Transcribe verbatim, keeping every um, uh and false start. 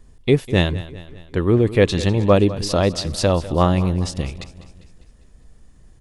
If, then, the ruler catches anybody besides himself lying in the state,